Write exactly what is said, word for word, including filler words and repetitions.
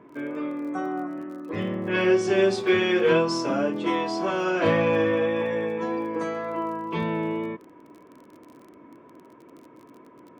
És esperança de Israel.